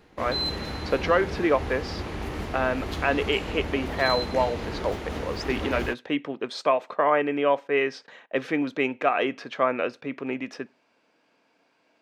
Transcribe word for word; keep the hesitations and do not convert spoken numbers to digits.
Right, so I drove to the office, um, and it hit me how wild this whole thing was. The, you know, there's people, there's staff crying in the office. Everything was being gutted to try and, as people needed to